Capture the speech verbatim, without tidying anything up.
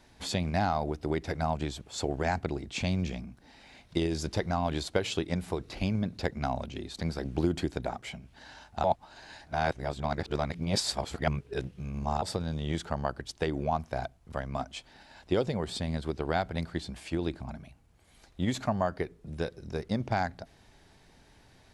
Seeing now, with the way technology is so rapidly changing, is the technology, especially infotainment technologies, things like Bluetooth adoption. Uh, also in the used car markets, they want that very much. The other thing we're seeing is with the rapid increase in fuel economy, used car market, the, the impact